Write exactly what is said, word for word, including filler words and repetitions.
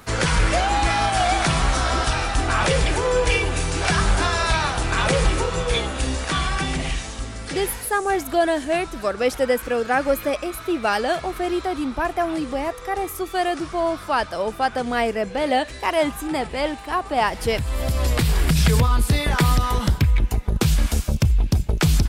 This Summer's Gonna Hurt vorbește despre o dragoste estivală oferită din partea unui băiat care suferă după o fată, o fată mai rebelă care îl ține pe el ca pe ace.